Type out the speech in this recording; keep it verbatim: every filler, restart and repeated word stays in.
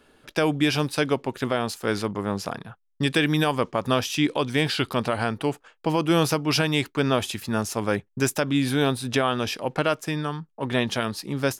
kapitału bieżącego pokrywają swoje zobowiązania. Nieterminowe płatności od większych kontrahentów powodują zaburzenie ich płynności finansowej, destabilizując działalność operacyjną, ograniczając inwestycje